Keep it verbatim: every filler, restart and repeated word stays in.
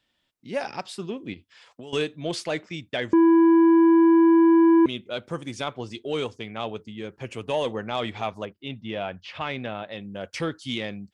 Yeah, absolutely. Will it most likely divert? I mean, a perfect example is the oil thing now with the uh, petrodollar, where now you have like India and China and uh, Turkey and